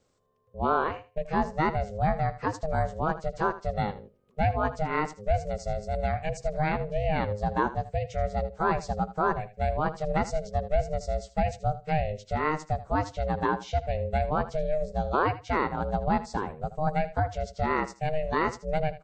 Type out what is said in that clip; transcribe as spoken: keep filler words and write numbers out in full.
Why? Because that is where their customers want to talk to them. They want to ask businesses in their Instagram D Ms about the features and price of a product. They want to message the business's Facebook page to ask a question about shipping. They want to use the live chat on the website before they purchase to ask any last-minute